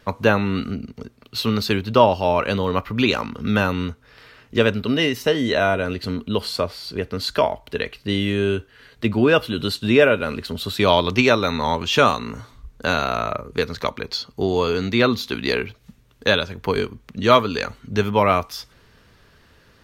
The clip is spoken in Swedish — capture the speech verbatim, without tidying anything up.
att den som den ser ut idag har enorma problem. Men jag vet inte om det i sig är en liksom låtsasvetenskap direkt. Det, är ju, det går ju absolut att studera den liksom sociala delen av kön eh, vetenskapligt. Och en del studier är jag säker på gör väl det. Det är väl bara att